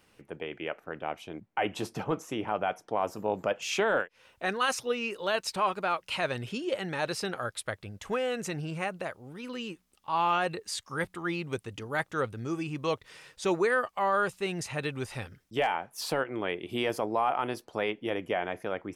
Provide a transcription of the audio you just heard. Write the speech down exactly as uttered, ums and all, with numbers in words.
the baby up for adoption. I just don't see how that's plausible, but sure. And lastly, let's talk about Kevin. He and Madison are expecting twins, and he had that really odd script read with the director of the movie he booked. So where are things headed with him? Yeah, certainly. He has a lot on his plate. Yet again, I feel like we